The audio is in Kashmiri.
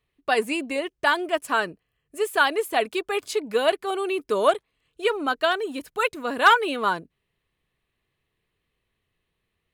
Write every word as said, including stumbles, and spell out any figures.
پزی دل تنگ گژھان ز سانہ سڑکہ پیٹھ چھ غیر قانونی طور یم مکانہٕ یتھ پٲٹھۍ وہراونہٕ یوان۔